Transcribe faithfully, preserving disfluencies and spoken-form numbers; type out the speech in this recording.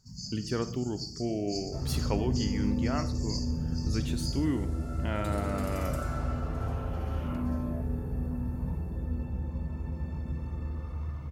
литературу по психологии юнгианскую зачастую э,